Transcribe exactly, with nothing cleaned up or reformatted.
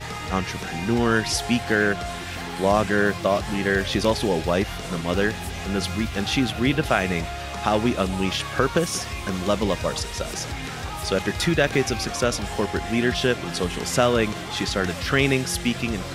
entrepreneur, speaker, blogger, thought leader. She's also a wife and a mother, and this re- and she's redefining how we unleash purpose and level up our success. So after two decades of success in corporate leadership and social selling, she started training, speaking, and